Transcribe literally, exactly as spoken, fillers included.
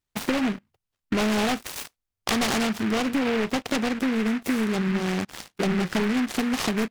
فين؟ ما يعرفش. انا انا برضه فاكره برضه يا بنتي لما لما كان ليهم كل حاجات